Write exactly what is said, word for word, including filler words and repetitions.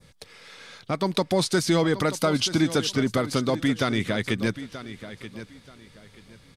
Na tomto poste si ho vie predstaviť štyridsaťštyri percent opýtaných, aj keď net...